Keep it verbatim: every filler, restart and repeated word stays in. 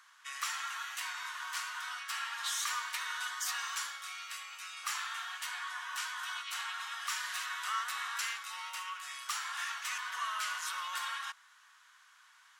So good to me. Monday morning, it was all